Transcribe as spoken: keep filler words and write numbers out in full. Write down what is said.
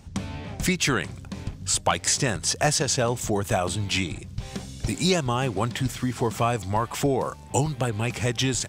Featuring Spike Stents S S L four thousand G, the E M I one two three four five Mark four, owned by Mike Hedges